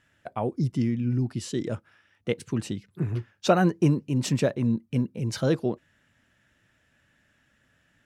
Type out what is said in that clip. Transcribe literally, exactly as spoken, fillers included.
afideologisere dansk politik. Mm-hmm. Så er der en, en, en synes jeg, en, en, en tredje grund.